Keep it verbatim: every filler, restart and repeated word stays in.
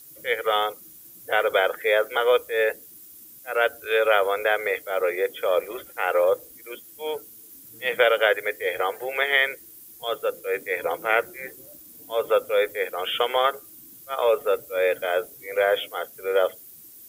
تهران در برخی از مقاطع تردد روان در محورهای چالوس، هرات، فیروزکوه، محور قدیم تهران بومهن، آزادراه تهران پردیس، آزادراه تهران شمال و آزادراه قزوین رشت مسیر رفت.